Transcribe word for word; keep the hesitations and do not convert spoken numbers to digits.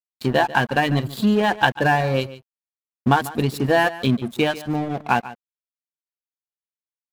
atrae energía, atrae más felicidad, entusiasmo, a